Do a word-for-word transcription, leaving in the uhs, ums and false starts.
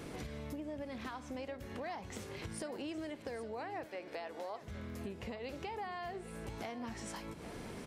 We live in a house made of bricks, so even if there were a big bad wolf, he couldn't get us. And Knox is like,